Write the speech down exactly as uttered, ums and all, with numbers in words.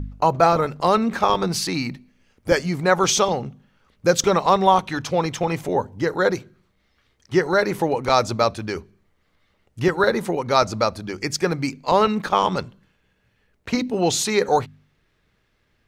about an uncommon seed that you've never sown that's going to unlock your twenty twenty-four. Get ready. Get ready for what God's about to do. Get ready for what God's about to do. It's going to be uncommon. People will see it or